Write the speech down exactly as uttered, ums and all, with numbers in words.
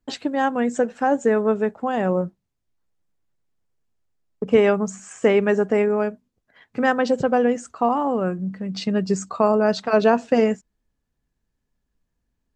Acho que minha mãe sabe fazer, eu vou ver com ela. Porque eu não sei, mas eu tenho. Porque minha mãe já trabalhou em escola, em cantina de escola, eu acho que ela já fez.